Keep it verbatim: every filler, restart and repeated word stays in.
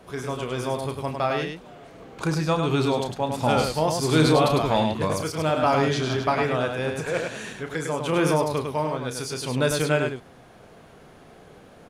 Président du réseau Entreprendre Paris. Président du réseau Entreprendre France. Euh, France le réseau Entreprendre. C'est parce qu'on a Paris, j'ai Paris dans la tête. Le président du réseau Entreprendre, une association nationale.